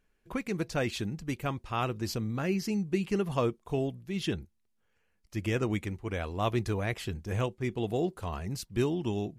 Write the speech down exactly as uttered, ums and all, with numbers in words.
A quick invitation to become part of this amazing beacon of hope called Vision. Together we can put our love into action to help people of all kinds build or